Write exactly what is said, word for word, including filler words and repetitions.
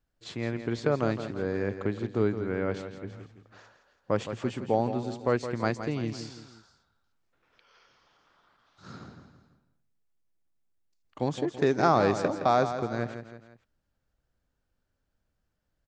Dinheiro impressionante, velho. É coisa de doido, velho. Eu acho que, eu acho que futebol é um dos esportes que mais tem isso. Com certeza. Não, esse é o básico, né?